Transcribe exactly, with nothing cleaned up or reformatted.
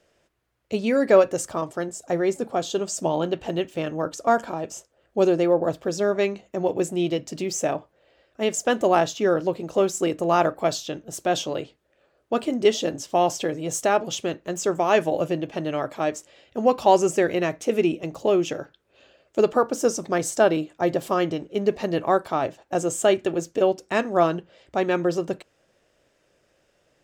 A year ago at this conference, I raised the question of small independent fan works archives, whether they were worth preserving, and what was needed to do so. I have spent the last year looking closely at the latter question, especially. What conditions foster the establishment and survival of independent archives, and what causes their inactivity and closure? For the purposes of my study, I defined an independent archive as a site that was built and run by members of the